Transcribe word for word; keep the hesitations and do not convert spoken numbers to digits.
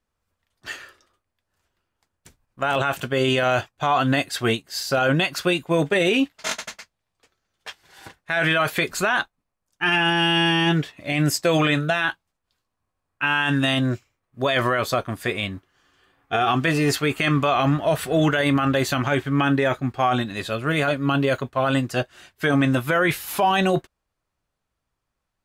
That'll have to be uh, part of next week's. So next week will be how did I fix that, and installing that, and then whatever else I can fit in. Uh, I'm busy this weekend, but I'm off all day Monday, so I'm hoping Monday I can pile into this. I was really hoping Monday I could pile into filming the very final